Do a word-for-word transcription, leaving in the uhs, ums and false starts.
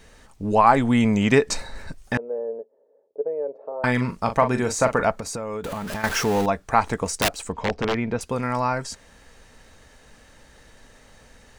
why we need it. And then, depending on time, I'll probably do a separate episode on actual like practical steps for cultivating discipline in our lives.